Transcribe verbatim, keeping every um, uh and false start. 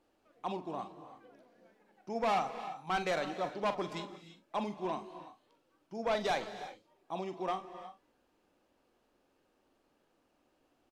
amul courant Touba Mandera ñu koy wax Touba Pël fii amuñ courant Touba Ndiaye amuñu courant